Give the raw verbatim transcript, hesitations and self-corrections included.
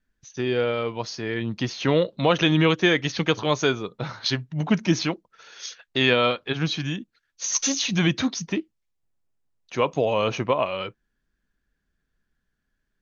C'est euh, bon, c'est une question. Moi, je l'ai numérotée à la question quatre-vingt-seize. J'ai beaucoup de questions et, euh, et je me suis dit, si tu devais tout quitter, tu vois, pour euh, je sais pas, euh,